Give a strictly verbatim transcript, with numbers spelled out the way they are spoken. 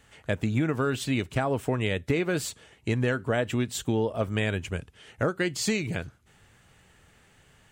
at the University of California at Davis in their Graduate School of Management. Eric, great to see you again.